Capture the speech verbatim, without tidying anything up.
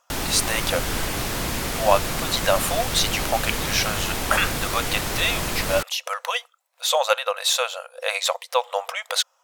des steaks. Pour une petite info, si tu prends quelque chose de bonne qualité, tu mets un petit peu le prix, sans aller dans les choses exorbitantes non plus, parce que